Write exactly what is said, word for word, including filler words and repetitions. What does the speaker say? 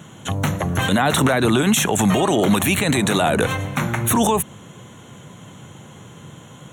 Een uitgebreide lunch of een borrel om het weekend in te luiden. Vroeger